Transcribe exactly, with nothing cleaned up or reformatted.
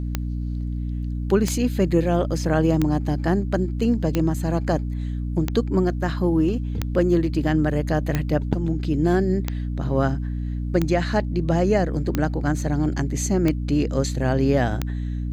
Polisi Federal Australia mengatakan penting bagi masyarakat untuk mengetahui penyelidikan mereka terhadap kemungkinan bahwa penjahat dibayar untuk melakukan serangan antisemit di Australia.